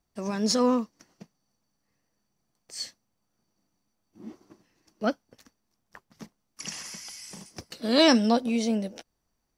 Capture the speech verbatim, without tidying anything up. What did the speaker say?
Lorenzo. What? Okay, I'm not using the